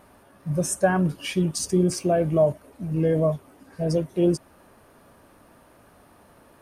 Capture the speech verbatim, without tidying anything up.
The stamped sheet steel slide lock lever has a tail.